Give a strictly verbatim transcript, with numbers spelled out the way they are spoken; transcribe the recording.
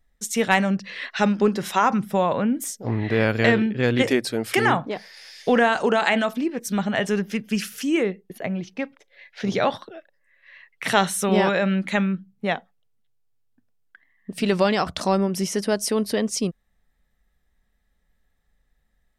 hier rein und haben bunte Farben vor uns. Um der Real- ähm, Realität zu entfliehen. Genau. Ja. Oder, oder einen auf Liebe zu machen. Also wie, wie viel es eigentlich gibt, finde ich auch krass. So, ja. Ähm, kann, ja. Viele wollen ja auch träumen, um sich Situationen zu entziehen.